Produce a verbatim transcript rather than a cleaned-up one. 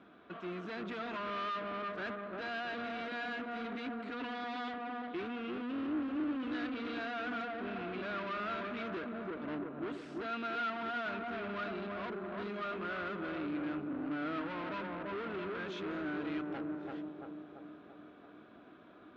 زجرا فالتاليات ذكرا إن إلهكم لواحد رب السماوات والأرض وما بينهما ورب المشارق